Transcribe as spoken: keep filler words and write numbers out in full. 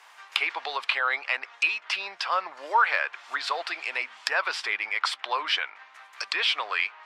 capable of carrying an eighteen ton warhead, resulting in a devastating explosion. Additionally,